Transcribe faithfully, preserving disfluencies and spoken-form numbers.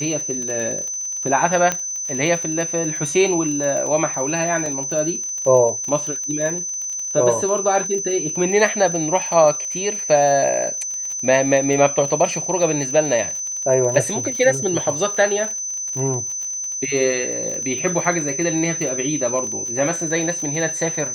هي في في العتبه اللي هي في في الحسين وما حولها، يعني المنطقه دي اه مصر القديمه يعني. فبس برضه عارف انت ايه، اكمننا احنا بنروحها كتير، ف ما ما, ما بتعتبرش خروجه بالنسبه لنا يعني. ايوه بس ممكن في ناس من محافظات تانية امم بيحبوا حاجه زي كده، لان هي بتبقى بعيده برضه، زي مثلا زي ناس من هنا تسافر